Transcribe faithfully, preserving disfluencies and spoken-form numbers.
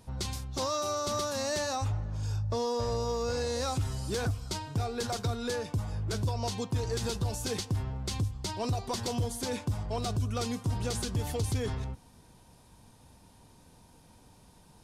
Oh yeah, oh yeah, yeah. Galé la galé, lève-toi ma beauté et viens danser. On n'a pas commencé, on a toute la nuit pour bien se défoncer.